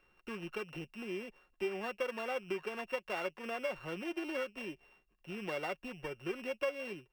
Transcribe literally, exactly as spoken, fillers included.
ती विकत घेतली तेव्हा तर मला दुकानाच्या कारकुनाने हमी दिली होती की मला ती बदलून घेता येईल.